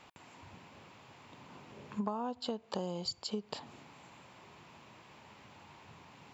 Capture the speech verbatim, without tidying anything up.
батя тестит